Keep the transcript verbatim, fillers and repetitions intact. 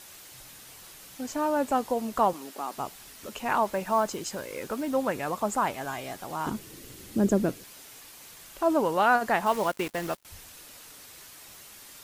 รสชาติมันจะกลมกล่อมกว่าแบบแค่เอาไปทอดเฉยๆก็ไม่รู้เหมือนกันว่าเขาใส่อะไรอะแต่ว่ามันจะแบบถ้าสมมติว่าไก่ทอดปกติเป็นแบบ